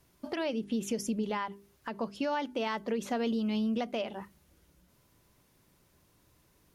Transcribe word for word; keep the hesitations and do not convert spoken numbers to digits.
Otro edificio similar acogió al Teatro Isabelino en Inglaterra.